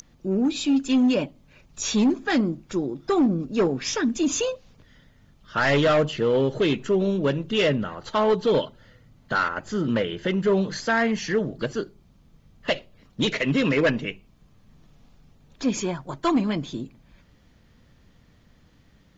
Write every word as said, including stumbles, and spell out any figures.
无需经验，勤奋主动有上进心，还要求会中文电脑操作，打字每分钟三十五个字。嘿，你肯定没问题。这些我都没问题。